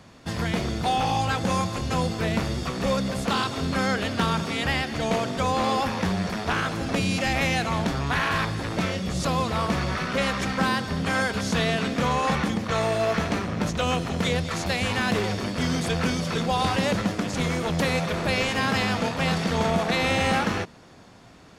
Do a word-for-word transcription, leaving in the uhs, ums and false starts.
All I work for no pay, wouldn't stop an early knocking at your door. Time for me to head on, I could get you so long. Catch you bright and early, selling door to door. The stuff will get the stain out if you use it loosely watered. This here will take the pain out and will mess your hair.